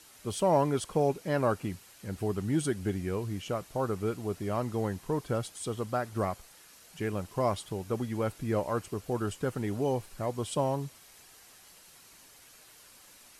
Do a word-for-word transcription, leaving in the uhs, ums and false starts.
The song is called Anarchy, and for the music video, he shot part of it with the ongoing protests as a backdrop. Jalen Cross told W F P L Arts reporter Stephanie Wolf how the song